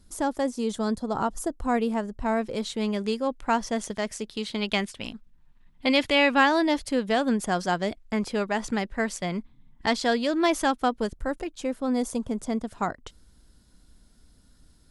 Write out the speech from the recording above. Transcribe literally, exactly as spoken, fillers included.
myself as usual until the opposite party have the power of issuing a legal process of execution against me. And if they are vile enough to avail themselves of it, and to arrest my person, I shall yield myself up with perfect cheerfulness and content of heart.